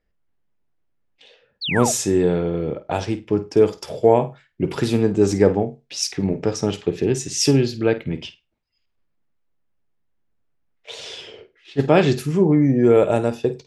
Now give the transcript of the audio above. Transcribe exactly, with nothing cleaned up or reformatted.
Moi, c'est euh, Harry Potter trois, Le prisonnier d'Azkaban, puisque mon personnage préféré, c'est Sirius Black, mec. Je sais pas, j'ai toujours eu euh, un affect